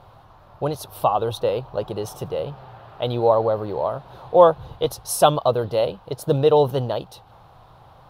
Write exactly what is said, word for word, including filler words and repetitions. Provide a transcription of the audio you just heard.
when it's Father's Day, like it is today, and you are wherever you are, or it's some other day, it's the middle of the night,